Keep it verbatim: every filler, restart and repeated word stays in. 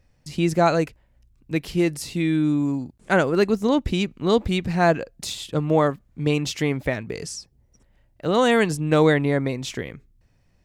He's got like the kids who I don't know, like with Lil Peep. Lil Peep had a more mainstream fan base. And Lil Aaron's nowhere near mainstream.